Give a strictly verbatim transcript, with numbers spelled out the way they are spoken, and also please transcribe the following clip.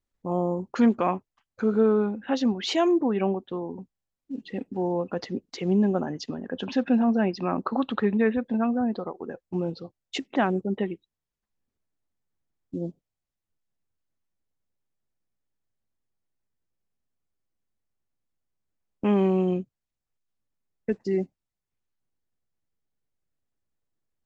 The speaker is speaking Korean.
어 그러니까. 그 그 사실 뭐 시한부 이런 것도 재 뭐 그러니까 재 재밌는 건 아니지만 약간 좀 슬픈 상상이지만 그것도 굉장히 슬픈 상상이더라고 내가 보면서. 쉽지 않은 선택이지. 네. 음. 그치.